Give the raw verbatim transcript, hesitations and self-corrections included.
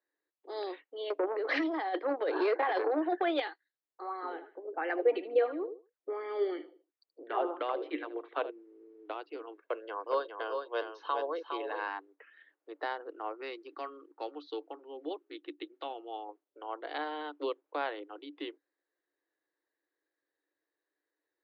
Ừm, nghe cũng, kiểu, khá là thú vị, khá là cuốn hút á nha. Ờ, cũng, gọi là, một cái điểm nhấn. Wow! Đó đó chỉ là một phần đó chỉ là một phần nhỏ thôi. Ờ, phần sau ấy thì là người ta vẫn nói về những con có một số con robot vì cái tính tò mò nó đã vượt qua để nó đi tìm